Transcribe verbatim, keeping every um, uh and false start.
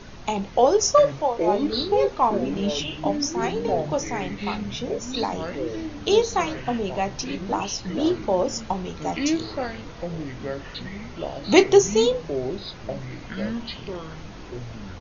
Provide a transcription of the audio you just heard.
and also for a linear combination of sine and cosine functions like a sine omega t plus b cos omega t. With the same